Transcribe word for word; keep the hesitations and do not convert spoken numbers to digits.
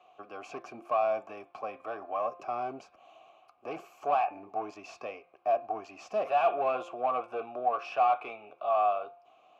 They're six and five. They've played very well at times. They flattened Boise State at Boise State. That was one of the more shocking uh,